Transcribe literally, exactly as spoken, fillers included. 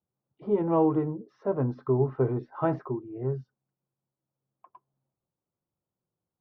He enrolled in Severn School for his high school years.